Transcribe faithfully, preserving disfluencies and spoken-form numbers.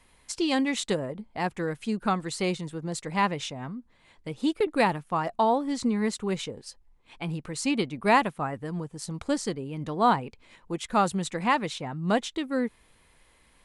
He understood, after a few conversations with Mister Havisham, that he could gratify all his nearest wishes, and he proceeded to gratify them with a simplicity and delight which caused Mister Havisham much diversion.